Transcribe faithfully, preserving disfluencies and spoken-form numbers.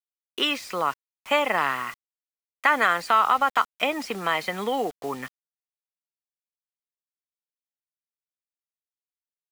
Isla, herää. Tänään saa avata ensimmäisen luukun.